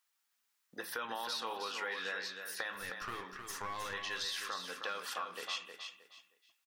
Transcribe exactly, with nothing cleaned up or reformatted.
The film also was rated as family approved for all ages from the Dove Foundation.